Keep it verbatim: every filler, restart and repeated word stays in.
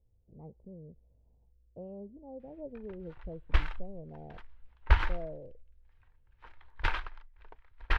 nineteen. And, you know, that wasn't really his place to be saying that. But